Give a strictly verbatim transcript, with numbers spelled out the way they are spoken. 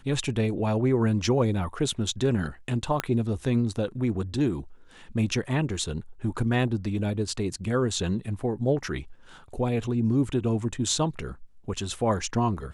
Yesterday, while we were enjoying our Christmas dinner and talking of the things that we would do, Major Anderson, who commanded the United States garrison in Fort Moultrie, quietly moved it over to Sumter, which is far stronger,